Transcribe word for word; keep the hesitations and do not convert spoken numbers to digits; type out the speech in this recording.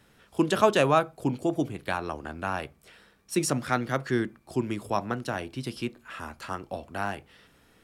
คุณจะเข้าใจว่าคุณควบคุมเหตุการณ์เหล่านั้นได้สิ่งสำคัญครับคือคุณมีความมั่นใจที่จะคิดหาทางออกได้